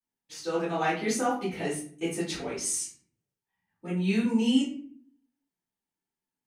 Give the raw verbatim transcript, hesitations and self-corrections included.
Still gonna like yourself because it's a choice. When you need